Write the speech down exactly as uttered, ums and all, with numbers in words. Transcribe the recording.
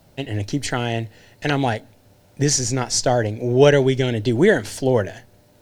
and, and I keep trying. And I'm like, this is not starting. What are we going to do? We're in Florida.